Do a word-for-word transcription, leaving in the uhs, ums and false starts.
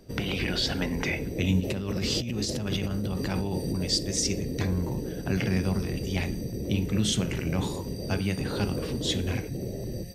peligrosamente. El indicador de giro estaba llevando a cabo una especie de tango alrededor del dial. Incluso el reloj había dejado de funcionar.